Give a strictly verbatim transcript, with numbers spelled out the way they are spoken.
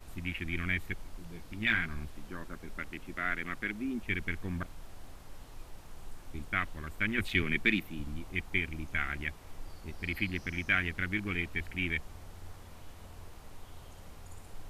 Si dice di non essere più delfiniano, non si gioca per partecipare ma per vincere, per combattere il tappo alla stagnazione, per i figli e per l'Italia. E per i figli e per l'Italia, tra virgolette, scrive: